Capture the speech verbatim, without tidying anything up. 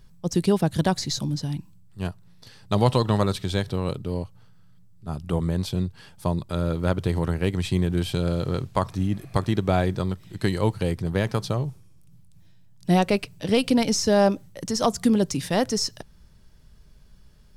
Wat natuurlijk heel vaak redactiesommen zijn. Ja, nou wordt er ook nog wel eens gezegd door, door, nou, door mensen van uh, we hebben tegenwoordig een rekenmachine, dus uh, pak, die, pak die erbij, dan kun je ook rekenen. Werkt dat zo? Nou ja, kijk, rekenen is, uh, het is altijd cumulatief. Hè? Het is